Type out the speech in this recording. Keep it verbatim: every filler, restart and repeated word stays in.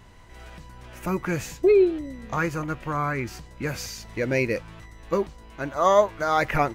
Focus. Whee! Eyes on the prize. Yes, you made it. Oh, and oh, no, I can't